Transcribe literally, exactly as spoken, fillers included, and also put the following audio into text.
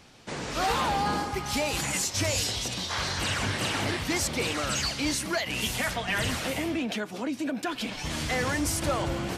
The game has changed. And this gamer is ready. Be careful, Aaron. I am being careful. Why do you think I'm ducking? Aaron Stone.